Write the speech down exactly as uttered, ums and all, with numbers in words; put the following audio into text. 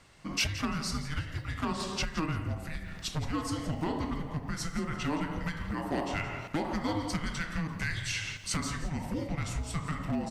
Cei care sunt direct implicați, cei care vor fi spoliați încă o dată pentru că P S D are ceva de cu mediul de afaceri. Doar că n-ar înțelege că de aici se asigură fondul, resurse pentru a